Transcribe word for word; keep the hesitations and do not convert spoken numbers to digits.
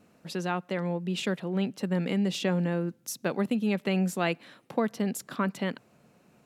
resources out there, and we'll be sure to link to them in the show notes. But we're thinking of things like Portent's content